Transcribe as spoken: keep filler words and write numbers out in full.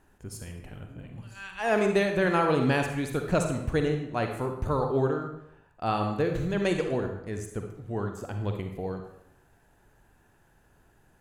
the same kind of thing. I mean, they're they're not really mass produced. They're custom printed, like for per order. Um, they're they're made to order is the words I'm looking for.